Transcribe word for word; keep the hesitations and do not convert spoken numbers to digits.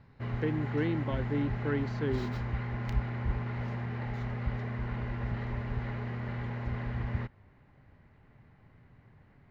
Been green by V three soon.